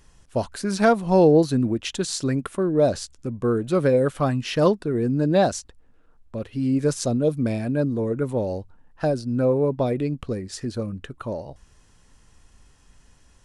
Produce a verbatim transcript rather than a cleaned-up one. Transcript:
Foxes have holes in which to slink for rest, the birds of air find shelter in the nest. But he, the Son of Man and Lord of all, has no abiding place his own to call.